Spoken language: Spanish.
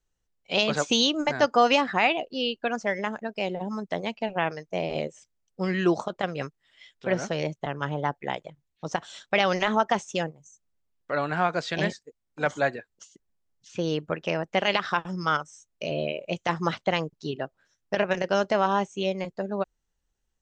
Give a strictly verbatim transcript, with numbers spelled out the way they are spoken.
O Eh, sea, sí, me ah, tocó viajar y conocer la- lo que es las montañas, que realmente es un lujo también, pero claro. soy de estar más en la playa. O sea, para unas vacaciones. Para unas eh, vacaciones, la s- playa. s- sí, porque te relajas más, eh, estás más tranquilo. De repente cuando te vas así en estos lugares,